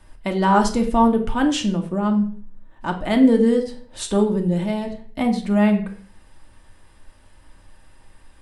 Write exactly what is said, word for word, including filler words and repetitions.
At last they found a puncheon of rum, upended it, stove in the head, and drank.